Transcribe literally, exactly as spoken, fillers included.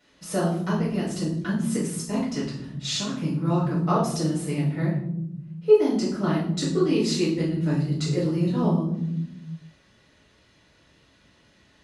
Yourself up against an unsuspected, shocking rock of obstinacy in her, he then declined to believe she had been invited to Italy at all.